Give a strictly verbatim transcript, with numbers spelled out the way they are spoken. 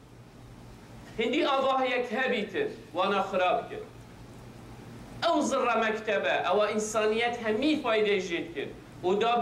هندي الله يكهبيتن وانا خراب كن او زر مكتبه او انسانيت همي فايده جيد كن ودا